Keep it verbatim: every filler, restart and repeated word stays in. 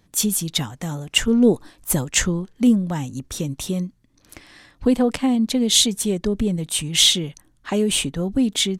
积极找到了出路，走出另外一片天。回头看这个世界多变的局势，还有许多未知